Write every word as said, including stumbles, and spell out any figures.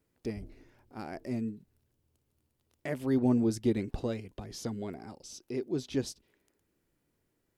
Dang. Uh, and everyone was getting played by someone else. It was just